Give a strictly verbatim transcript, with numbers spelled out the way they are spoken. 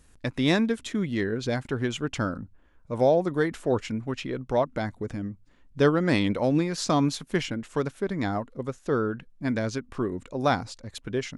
At the end of two years after his return, of all the great fortune which he had brought back with him, there remained only a sum sufficient for the fitting out of a third and, as it proved, a last expedition.